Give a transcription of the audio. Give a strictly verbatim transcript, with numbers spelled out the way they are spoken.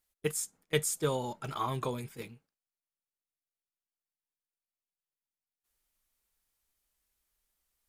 it's it's still an ongoing thing.